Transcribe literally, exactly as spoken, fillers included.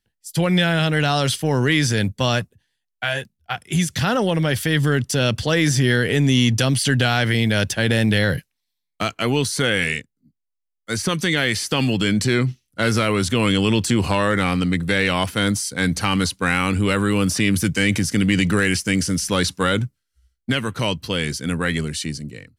It's twenty-nine hundred dollars for a reason, but I, I, he's kind of one of my favorite uh, plays here in the dumpster diving uh, tight end area. I, I will say it's something I stumbled into as I was going a little too hard on the McVay offense and Thomas Brown, who everyone seems to think is going to be the greatest thing since sliced bread. Never called plays in a regular season game.